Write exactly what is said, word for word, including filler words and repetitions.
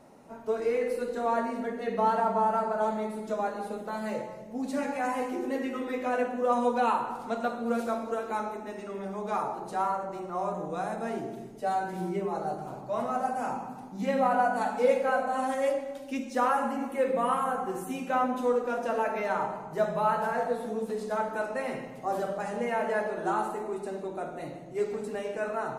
तो एक सौ चौवालीस बटे बारह बारह बारह में एक सौ चौवालीस होता है। पूछा क्या है कितने दिनों में कार्य पूरा होगा, मतलब पूरा का पूरा काम कितने दिनों में होगा, तो चार दिन और हुआ है भाई, चार दिन। ये वाला था, कौन वाला था, ये वाला था। एक आता है कि चार दिन के बाद सी काम छोड़कर चला गया। जब बाद आए तो शुरू से स्टार्ट करते हैं और जब पहले आ जाए तो लास्ट से क्वेश्चन को करते हैं। ये कुछ नहीं करना।